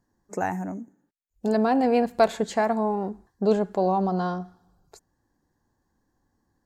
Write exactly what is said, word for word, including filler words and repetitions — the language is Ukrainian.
бутлегером? Для мене він в першу чергу дуже поломана